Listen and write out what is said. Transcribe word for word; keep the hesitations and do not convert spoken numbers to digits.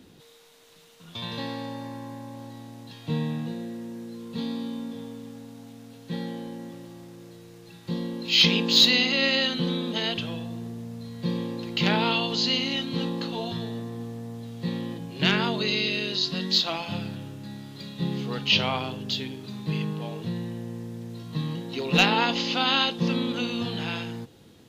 Sheep's in the meadow, the cows in the cold. Now is the time for a child to be born. You'll laugh at the moon